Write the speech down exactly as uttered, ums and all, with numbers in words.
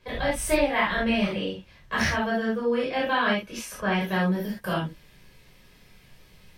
Oedd Sarah a Mary, a chafodd y ddwy yr faedd disglair fel meddygon.